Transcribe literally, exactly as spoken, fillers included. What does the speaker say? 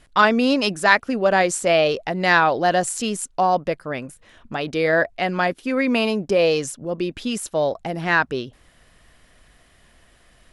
I mean exactly what I say, and now let us cease all bickerings, my dear, and my few remaining days will be peaceful and happy.